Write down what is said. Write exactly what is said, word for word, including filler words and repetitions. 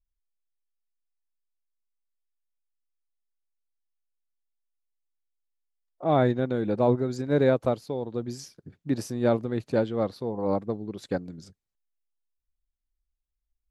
Aynen öyle. Dalga bizi nereye atarsa orada biz birisinin yardıma ihtiyacı varsa oralarda buluruz kendimizi.